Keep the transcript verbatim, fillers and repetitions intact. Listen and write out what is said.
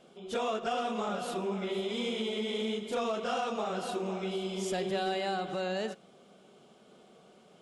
चौदह मासूमी चौदह मासूमी सजाया बस